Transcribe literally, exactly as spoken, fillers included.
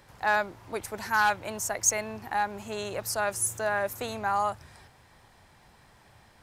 um, which would have insects in. Um, he observes the female